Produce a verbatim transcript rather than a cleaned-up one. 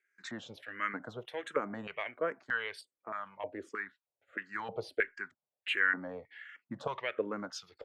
institutions for a moment, because we've talked about media, but I'm quite curious, um, obviously, for your perspective, Jeremy. You talk about the limits of the